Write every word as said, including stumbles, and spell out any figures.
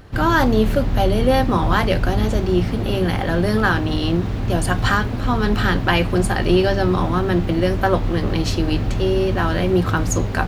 ก็อันนี้ฝึกไปเรื่อยๆหมอว่าเดี๋ยวก็น่าจะดีขึ้นเองแหละแล้วเรื่องเหล่านี้เดี๋ยวสักพักพอมันผ่านไปคุณสาลี่ก็จะมองว่ามันเป็นเรื่องตลกหนึ่งในชีวิตที่เราได้มีความสุขกับ